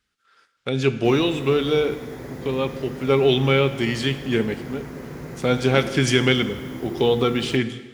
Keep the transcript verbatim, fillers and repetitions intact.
Sence boyoz, böyle, bu kadar popüler olmaya değecek bir yemek mi? Sence herkes yemeli mi? Bu konuda bir şey